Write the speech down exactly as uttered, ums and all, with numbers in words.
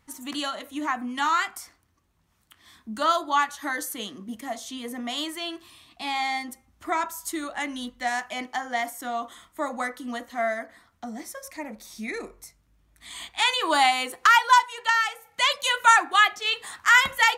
This video, if you have not, go watch her sing because she is amazing, and props to Anitta and Alesso for working with her. Alesso's kind of cute. Anyways, I love you guys. Thank you for watching. I'm Zyke.